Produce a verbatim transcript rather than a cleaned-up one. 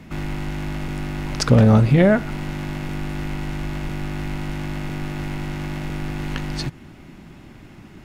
What's going on here?